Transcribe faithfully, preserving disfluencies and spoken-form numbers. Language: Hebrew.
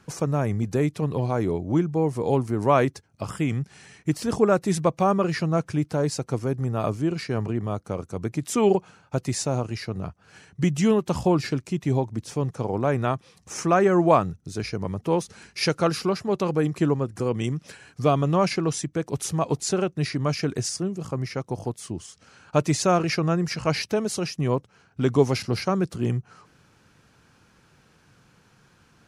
אופניים מדייטון, אוהיו, וילבור ואולבי רייט, אחים, הצליחו להטיס בפעם הראשונה כלי טייס הכבד מן האוויר שימריא מהקרקע. בקיצור, הטיסה הראשונה. בדיונות החול של קיטי הוק בצפון קרוליינה, פלייר אחת, זה שם המטוס, שקל שלוש מאות וארבעים קילוגרמים, והמנוע שלו סיפק עוצמה עוצרת נשימה של עשרים וחמישה כוחות סוס. הטיסה הראשונה נמשכה שתים עשרה שניות לגובה שלושה מטרים,